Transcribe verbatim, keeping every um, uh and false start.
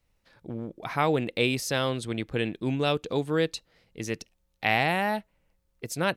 How an A sounds when you put an umlaut over it. Is it a? It's not